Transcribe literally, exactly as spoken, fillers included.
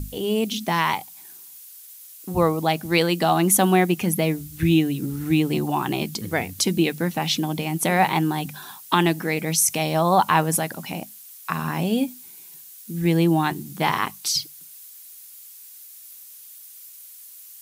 age that were like really going somewhere because they really, really wanted right. to be a professional dancer. And like on a greater scale, I was like, okay, I really want that